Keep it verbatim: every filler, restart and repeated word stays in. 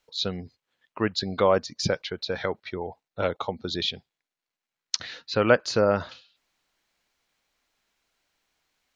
some grids and guides, et cetera, to help your uh, composition. So let's uh,